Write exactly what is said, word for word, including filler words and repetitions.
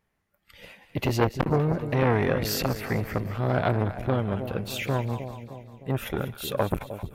It is a poor area suffering from high unemployment and strong influence of